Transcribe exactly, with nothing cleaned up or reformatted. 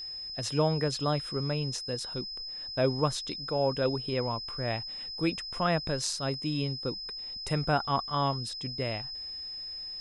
As long as life remains there's hope. Thou rustic God, O hear our prayer. Great Priapus, I thee invoke, temper our arms to dare.